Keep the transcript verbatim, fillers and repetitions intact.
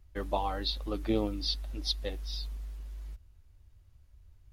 near bars, lagoons and spits.